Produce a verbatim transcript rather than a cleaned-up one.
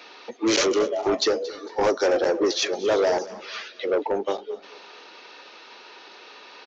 nijoro ujya uhagarara bityo n'abantu ntibagomba